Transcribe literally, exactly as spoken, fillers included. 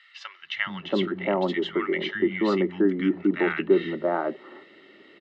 some of the challenges some of the for challenges games, too. So we want to make sure you see both the good and the bad.